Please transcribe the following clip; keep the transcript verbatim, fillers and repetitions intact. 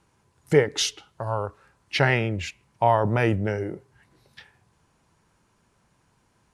fixed or changed or made new.